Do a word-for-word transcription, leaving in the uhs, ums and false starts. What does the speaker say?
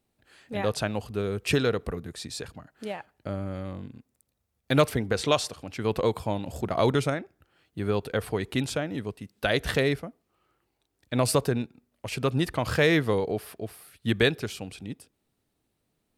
En ja. dat zijn nog de chillere producties, zeg maar. Ja. Um, en dat vind ik best lastig, want je wilt ook gewoon een goede ouder zijn. Je wilt er voor je kind zijn, je wilt die tijd geven. En als, dat in, als je dat niet kan geven of, of je bent er soms niet...